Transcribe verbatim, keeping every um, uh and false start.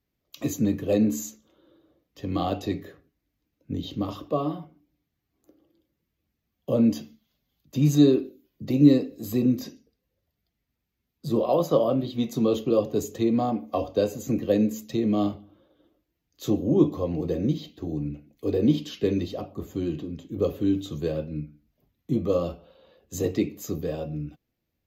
ist eine Grenzthematik nicht machbar. Und diese Dinge sind so außerordentlich wie zum Beispiel auch das Thema, auch das ist ein Grenzthema, zur Ruhe kommen oder nicht tun oder nicht ständig abgefüllt und überfüllt zu werden, übersättigt zu werden.